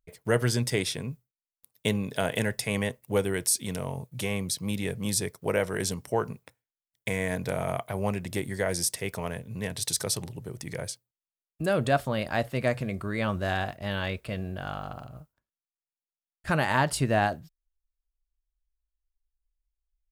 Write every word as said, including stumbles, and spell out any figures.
representation in uh, entertainment, whether it's, you know, games, media, music, whatever, is important. And uh, I wanted to get your guys' take on it and yeah, just discuss it a little bit with you guys. No, definitely. I think I can agree on that. And I can uh, kind of add to that.